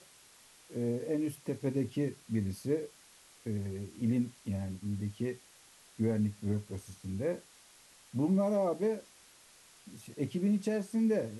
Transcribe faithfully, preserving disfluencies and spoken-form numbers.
e, en üst tepedeki birisi, e, ilin yani ildeki güvenlik bürokrasisinde. Bunlar abi ekibin içerisinde